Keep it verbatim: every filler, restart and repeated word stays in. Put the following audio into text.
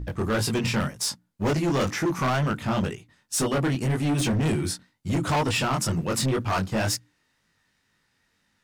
At Progressive Insurance, whether you love true crime or comedy, celebrity interviews or news, you call the shots on what's in your podcast.